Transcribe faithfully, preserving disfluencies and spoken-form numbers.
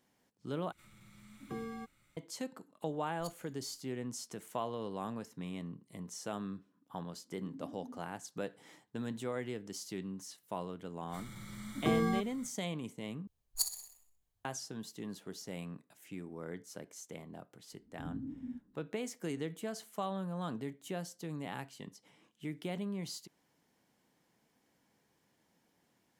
Little. It took a while for the students to follow along with me, and, and some almost didn't, the whole class, but the majority of the students followed along, and they didn't say anything. Some students were saying a few words like stand up or sit down, but basically they're just following along. They're just doing the actions. You're getting your students